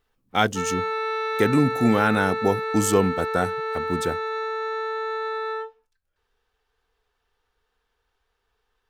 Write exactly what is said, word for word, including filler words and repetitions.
Ajụjụ: kedu nkume a na-akpọ ụzọ mbata Abuja?